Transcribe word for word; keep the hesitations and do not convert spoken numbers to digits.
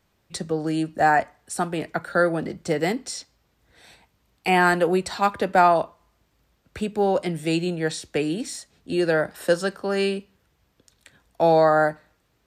to believe that something occurred when it didn't. And we talked about people invading your space, either physically or